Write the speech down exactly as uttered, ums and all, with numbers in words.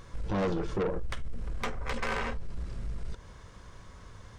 positive four.